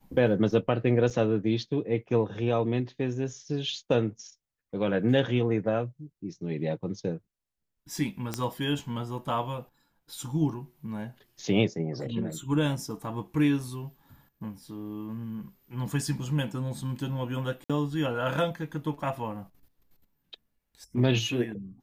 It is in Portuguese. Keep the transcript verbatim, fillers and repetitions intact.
Espera, mas a parte engraçada disto é que ele realmente fez esses stunts. Agora, na realidade, isso não iria acontecer. Sim, mas ele fez, mas ele estava seguro, não é? Sim, sim, Tinha exatamente. segurança, ele estava preso. Não, se- não foi simplesmente ele não se meter num avião daqueles e olha, arranca que eu estou cá fora. Isso não Mas, eh, aconteceria.